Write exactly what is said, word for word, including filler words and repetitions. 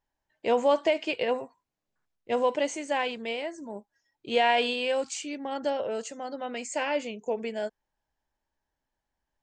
Eu vou ter que eu, eu vou precisar ir mesmo, e aí eu te mando eu te mando uma mensagem combinando